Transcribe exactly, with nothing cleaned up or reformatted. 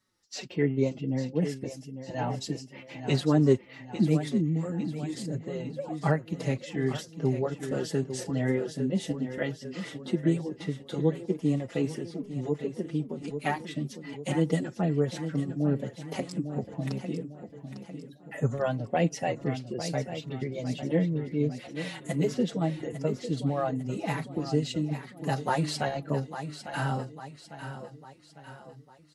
security engineering risk analysis is one that makes more use of the architectures, the workflows of the scenarios and missions, right? To be able to, to look at the interfaces, look at the people, the actions, and identify risk from more of a technical point of view. Over on the right side, there's the cybersecurity engineering review, and this is one that focuses more on the acquisition, that life cycle, uh,